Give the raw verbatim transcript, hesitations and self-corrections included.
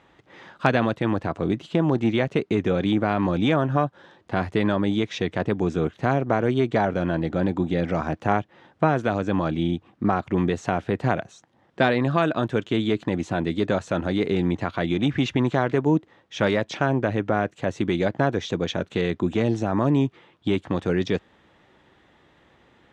خدمات متفاوتی که مدیریت اداری و مالی آنها تحت نام یک شرکت بزرگتر برای گردانندگان گوگل راحت‌تر و از لحاظ مالی مقرون به صرفه تر است. در این حال آنطور که یک نویسنده داستان‌های علمی تخیلی پیش بینی کرده بود، شاید چند دهه بعد کسی به یاد نداشته باشد که گوگل زمانی یک موتور